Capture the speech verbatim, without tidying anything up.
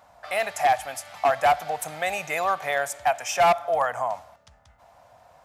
and attachments are adaptable to many daily repairs at the shop or at home.